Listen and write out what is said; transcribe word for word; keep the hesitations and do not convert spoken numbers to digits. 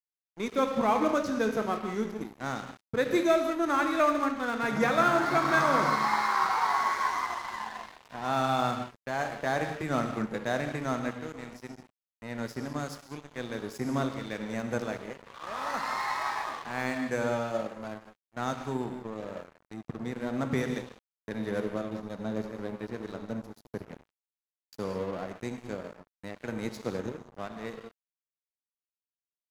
నీతో ఒక ప్రాబ్లం వచ్చింది తెలుసా మాకు యూత్ కి. ప్రతి గర్ల్ ఫ్రెండ్ నానిలా ఉండమంటున్నా. నాకు ఎలా ఉంటాం మేము? టారెంటినో అనుకుంటా. టారెంటినో అన్నట్టు నేను నేను సినిమా స్కూల్కి వెళ్ళలేదు, సినిమాలకి వెళ్ళాను మీ అందరిలాగే. అండ్ నాకు ఇప్పుడు మీరు అన్న పేర్లే చిరంజీవి గారు, బాలకృష్ణ గారు, నాగేష్ గారు, వెంకటేష్ గారు, వీళ్ళందరినీ చూసి పెరిగాను. సో ఐ థింక్ నేను ఎక్కడ నేర్చుకోలేదు. వాళ్ళే